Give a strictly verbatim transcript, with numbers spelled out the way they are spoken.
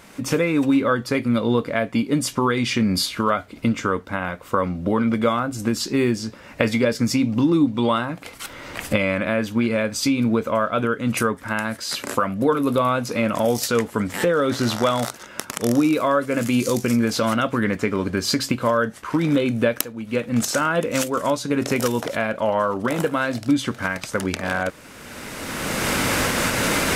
Today we are taking a look at the Inspiration Struck intro pack from Born of the Gods. This is, as you guys can see, blue-black. And as we have seen with our other intro packs from Born of the Gods and also from Theros as well, we are going to be opening this on up. We're going to take a look at the sixty card pre-made deck that we get inside, and we're also going to take a look at our randomized booster packs that we have.